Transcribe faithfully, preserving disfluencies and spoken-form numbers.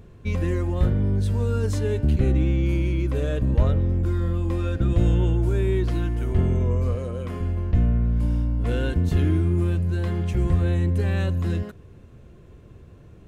There once was a kitty that one girl would always adore. The two of them joined at the